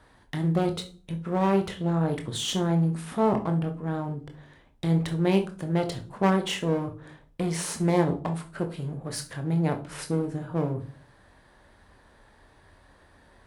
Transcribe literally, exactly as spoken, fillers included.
and that a bright light was shining far underground, and to make the matter quite sure, a smell of cooking was coming up through the hole.